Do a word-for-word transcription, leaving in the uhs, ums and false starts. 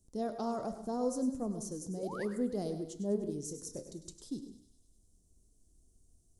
There are a thousand promises made every day which nobody is expected to keep.